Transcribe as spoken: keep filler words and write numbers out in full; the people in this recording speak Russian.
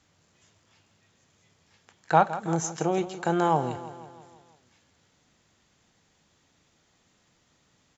как настроить каналы